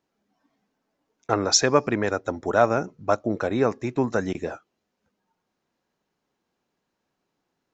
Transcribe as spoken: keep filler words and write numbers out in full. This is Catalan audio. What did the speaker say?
En la seva primera temporada va conquerir el títol de lliga.